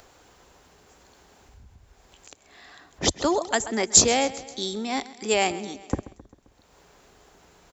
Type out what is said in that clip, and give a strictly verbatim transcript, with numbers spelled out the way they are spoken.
Что означает имя Леонид?